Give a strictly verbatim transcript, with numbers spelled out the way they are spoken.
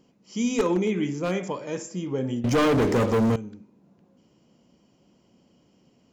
He only resigned for S T when he joined the government.